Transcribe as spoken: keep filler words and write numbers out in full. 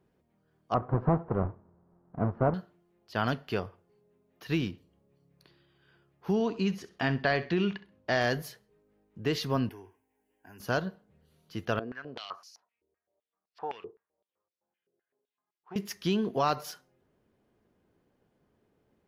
अर्थशास्त्र answer Chanakya. Three who is entitled as Deshbandhu answer Chittaranjan Das. Four which king was